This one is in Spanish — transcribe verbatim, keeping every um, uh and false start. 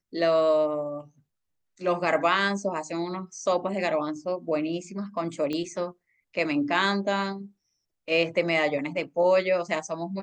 Los, los garbanzos, hacen unas sopas de garbanzos buenísimas con chorizo que me encantan. Este, medallones de pollo, o sea, somos muy